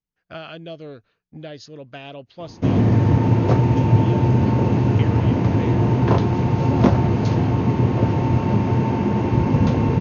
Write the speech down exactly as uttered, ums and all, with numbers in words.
Uh, another nice little battle, plus the